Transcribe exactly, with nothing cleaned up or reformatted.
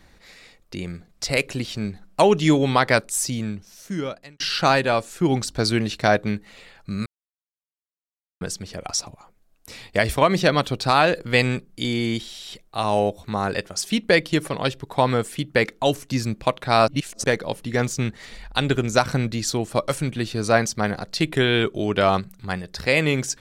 dem täglichen Audiomagazin für Entscheider, Führungspersönlichkeiten. Mein Name ist Michael Assauer. Ja, ich freue mich ja immer total, wenn ich auch mal etwas Feedback hier von euch bekomme, Feedback auf diesen Podcast, Feedback auf die ganzen anderen Sachen, die ich so veröffentliche, seien es meine Artikel oder meine Trainings.